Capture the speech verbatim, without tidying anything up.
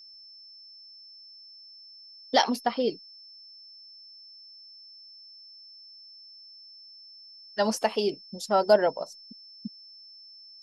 لا مستحيل. ده مستحيل، مش هجرب اصلا.